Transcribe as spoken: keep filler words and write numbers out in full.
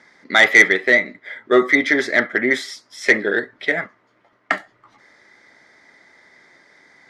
My Favorite Thing. Wrote, features, and produced singer Kim.